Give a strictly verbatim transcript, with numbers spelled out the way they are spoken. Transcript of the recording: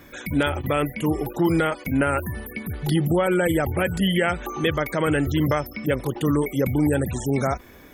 na bantu kuna na Gibwala ya Badia meba kama na Ndimba ya Nkotolo ya Bunya na Kizunga